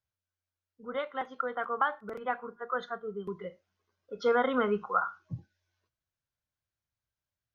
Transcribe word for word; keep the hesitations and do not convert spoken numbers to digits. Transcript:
Gure klasikoetako bat berrirakurtzeko eskatu digute, Etxeberri medikua.